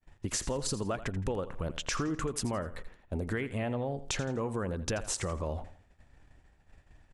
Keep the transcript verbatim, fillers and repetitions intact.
The explosive electric bullet went true to its mark, and the great animal turned over in a death struggle.